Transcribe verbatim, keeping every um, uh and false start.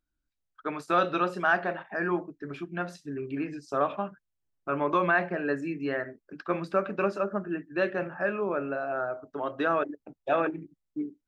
كان مستواي الدراسي معاه كان حلو، وكنت بشوف نفسي في الانجليزي الصراحه. فالموضوع معايا كان لذيذ يعني. انت كان مستواك الدراسي اصلا في الابتدائي كان حلو، ولا كنت مقضيها، ولا في الاول؟